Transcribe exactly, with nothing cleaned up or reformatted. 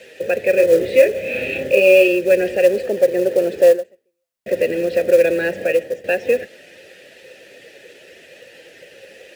Parque Revolución, eh, y bueno, estaremos compartiendo con ustedes las actividades que tenemos ya programadas para este espacio.